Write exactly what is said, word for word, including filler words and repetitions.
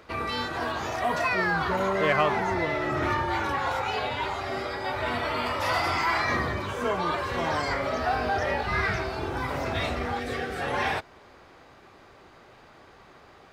Yeah, hold this. So much fun.